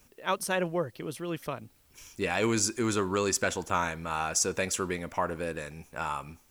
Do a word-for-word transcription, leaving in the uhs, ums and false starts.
outside of work. It was really fun. Yeah, it was it was a really special time. Uh, so thanks for being a part of it. And um,